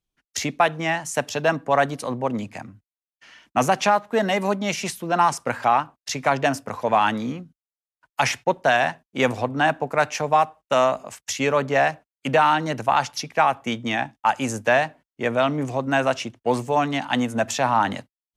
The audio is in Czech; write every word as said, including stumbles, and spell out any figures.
Případně se předem poradit s odborníkem. Na začátku je nejvhodnější studená sprcha při každém sprchování. Až poté je vhodné pokračovat v přírodě ideálně dva až třikrát týdně a i zde je velmi vhodné začít pozvolně a nic nepřehánět.